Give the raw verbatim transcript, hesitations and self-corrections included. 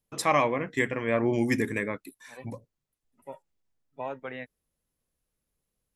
अच्छा रहा होगा ना थिएटर में यार वो मूवी देखने का। अरे ब- बहुत बढ़िया।